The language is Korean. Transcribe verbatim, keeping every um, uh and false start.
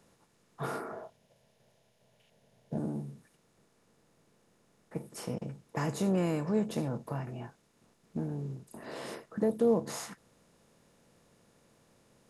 음, 그치. 나중에 후유증이 올 거 아니야. 음, 그래도